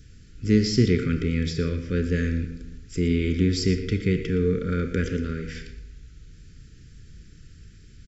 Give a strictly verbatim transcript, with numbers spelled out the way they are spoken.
This city continues to offer them the elusive ticket to a better life.